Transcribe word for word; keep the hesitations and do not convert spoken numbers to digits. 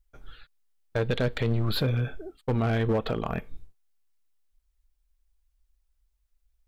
uh, that I can use uh, for my water line.